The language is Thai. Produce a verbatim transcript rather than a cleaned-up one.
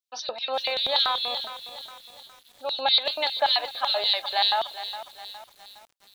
สื่อพิมพ์นี้หรือยังรู้ไหมเรื่องนี้กลายเป็นข่าวใหญ่ไปแล้ว